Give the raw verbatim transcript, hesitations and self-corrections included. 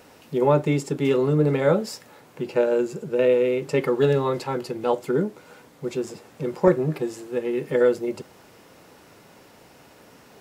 You want these to be aluminum arrows because they take a really long time to melt through, which is important because the arrows need to